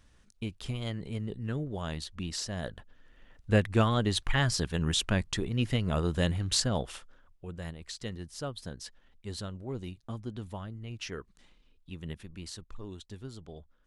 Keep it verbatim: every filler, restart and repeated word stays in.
It can in no wise be said that God is passive in respect to anything other than himself, or that extended substance is unworthy of the divine nature, even if it be supposed divisible